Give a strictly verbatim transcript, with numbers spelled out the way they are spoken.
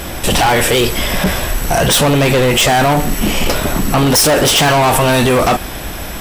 photography. I just want to make a new channel. I'm going to start this channel off. I'm going to do up